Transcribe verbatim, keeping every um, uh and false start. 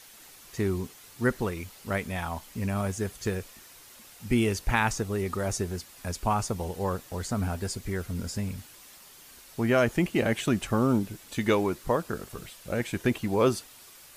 to Ripley right now, you know, as if to be as passively aggressive as, as possible, or, or somehow disappear from the scene. Well, yeah, I think he actually turned to go with Parker at first. I actually think he was